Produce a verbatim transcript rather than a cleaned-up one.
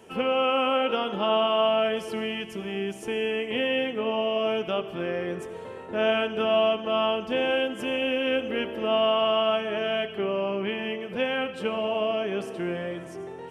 Heard on high, sweetly singing o'er the plains, and the mountains in reply echoing their joyous strains.